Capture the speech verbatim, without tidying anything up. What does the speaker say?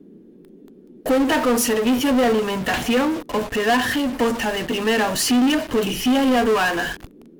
Cuenta con servicios de alimentación, hospedaje, posta de primeros auxilios, policía y aduana.